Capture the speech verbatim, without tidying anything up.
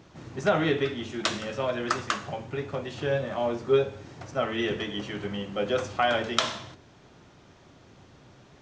It's not really a big issue to me. As long as everything's in complete condition and all is good, it's not really a big issue to me. But just highlighting